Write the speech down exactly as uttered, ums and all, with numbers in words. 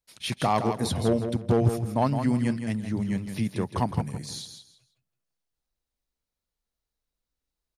Chicago is home to both non-union and union theater companies.